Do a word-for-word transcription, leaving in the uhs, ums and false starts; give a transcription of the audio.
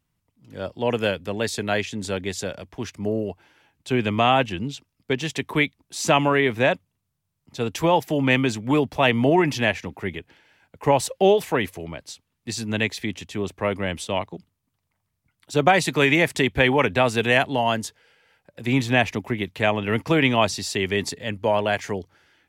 Uh, a lot of the, the lesser nations, I guess, are, are pushed more to the margins. But just a quick summary of that. So the twelve full members will play more international cricket across all three formats. This is in the next Future Tours program cycle. So basically the F T P, what it does, it outlines the international cricket calendar, including I C C events and bilateral